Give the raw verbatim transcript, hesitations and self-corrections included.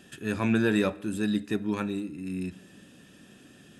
e, hamleler yaptı. Özellikle bu hani e,